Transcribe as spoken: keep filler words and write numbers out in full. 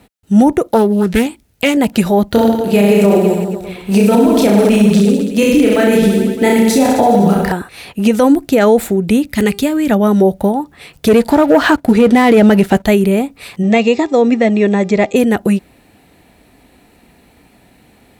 Mũndũ o wothe ena kĩhoto gĩa gĩthomo. Gĩthomo kĩa mũthingi gĩtirĩ marĩhi na nĩ kĩa o mũhaka. Gĩthomo kĩa ũbundi kana kĩa wĩra wa moko kĩrĩkoragwo hakuhĩ na arĩa magĩbataire na gĩgathomithanio na njĩra ĩna